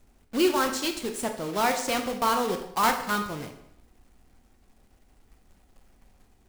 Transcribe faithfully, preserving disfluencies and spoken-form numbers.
We want you to accept a large sample bottle with our compliment.